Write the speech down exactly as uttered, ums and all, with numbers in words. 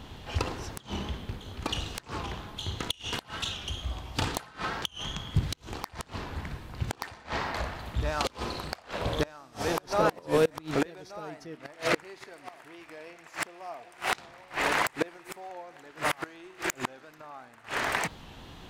Down. Down. Devastated. Hisham, three games to love. eleven four, eleven three, eleven nine.